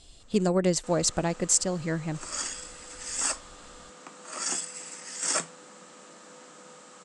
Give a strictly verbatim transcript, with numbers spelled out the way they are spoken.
He lowered his voice, but I could still hear him.